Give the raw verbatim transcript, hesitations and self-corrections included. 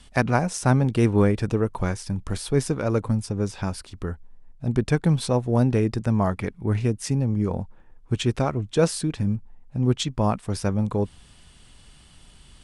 At last Simon gave way to the request and persuasive eloquence of his housekeeper, and betook himself one day to the market, where he had seen a mule, which he thought would just suit him, and which he bought for seven gold.